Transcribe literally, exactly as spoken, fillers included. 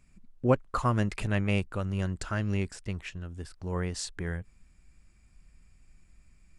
What comment can I make on the untimely extinction of this glorious spirit?